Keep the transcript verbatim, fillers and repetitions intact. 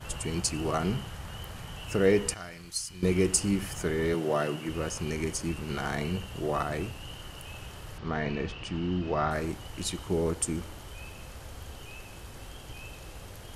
twenty-one. three times negative three y will give us negative nine y minus two y is equal to